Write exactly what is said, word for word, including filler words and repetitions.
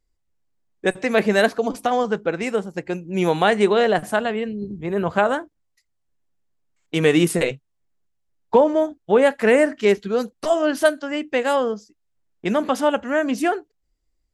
Ya te imaginarás cómo estábamos de perdidos hasta que mi mamá llegó de la sala bien, bien enojada y me dice, ¿cómo voy a creer que estuvieron todo el santo día ahí pegados y no han pasado la primera misión?